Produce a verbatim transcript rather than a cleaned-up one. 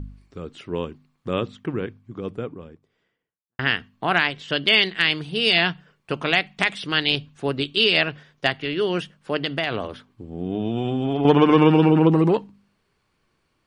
That's right. That's correct. You got that right. Uh-huh. All right, so then I'm here to collect tax money for the ear that you use for the bellows.